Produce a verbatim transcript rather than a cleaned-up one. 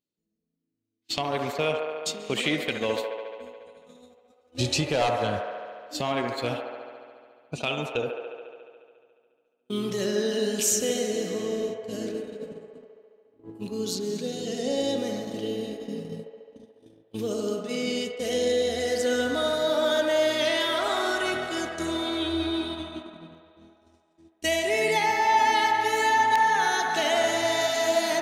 अस्सलाम वालेकुम सर, खुर्शीद फिरदौस। जी ठीक है, आप जाएं। अस्सलाम वालेकुम सर। अस्सलाम सर। दिल से होकर गुजरे मेरे वो बीते ज़माने और एक तुम, तेरी